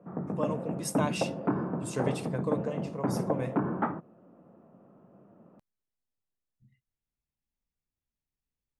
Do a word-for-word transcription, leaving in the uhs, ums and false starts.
pano com pistache. O sorvete fica crocante para você comer.